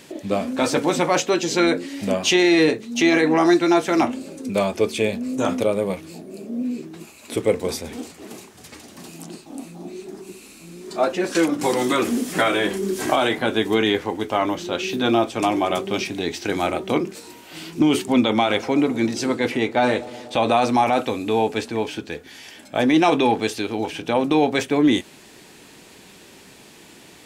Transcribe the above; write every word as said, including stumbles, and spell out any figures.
Da. Ca să poți să faci tot ce, să, da. ce, ce e regulamentul național. Da, tot ce da. într-adevăr. Super păsări. Acesta e un porumbel care are categorie făcută anul ăsta și de național maraton și de extrem maraton. Nu spun de mare fonduri, gândiți-vă că fiecare, sau de azi maraton, două peste opt sute. Ai mei n-au două peste opt sute, au două peste o mie.